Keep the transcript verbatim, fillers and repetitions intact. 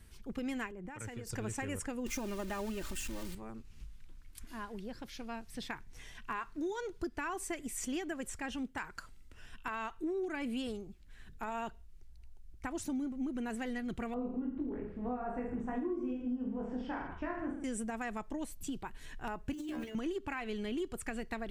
упоминали, да, советского, советского ученого, да, уехавшего в... уехавшего в США. Он пытался исследовать, скажем так, уровень того, что мы, мы бы назвали, наверное, правовой культурой в Советском Союзе и в США. В частности, задавая вопрос типа, приемлемо ли, правильно ли, подсказать товарищу